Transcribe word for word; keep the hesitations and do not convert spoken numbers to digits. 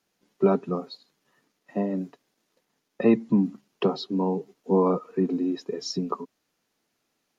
blood loss, and "Apomortismo" were released as singles.